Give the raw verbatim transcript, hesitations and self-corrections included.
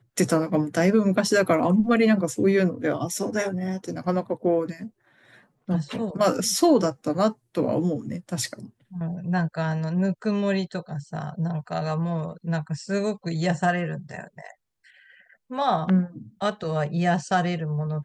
てたのがもうだいぶ昔だから、あんまりなんかそういうのでは、あ、そうだよねってなかなかこうね、なあ、んか、そう。まあ、そうだったなとは思うね、確かに。うん、なんかあの、ぬくもりとかさ、なんかがもう、なんかすごく癒されるんだよね。まあ、うん。あとは癒されるもの